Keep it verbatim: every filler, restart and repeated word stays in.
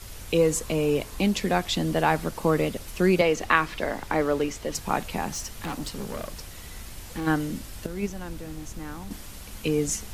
is a introduction that I've recorded three days after I released this podcast out into the world. Um, the reason I'm doing this now is